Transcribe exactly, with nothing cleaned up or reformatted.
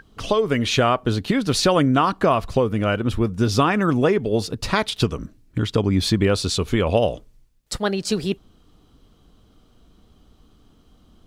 clothing shop is accused of selling knockoff clothing items with designer labels attached to them. Here's WCBS's Sophia Hall. twenty-two heat.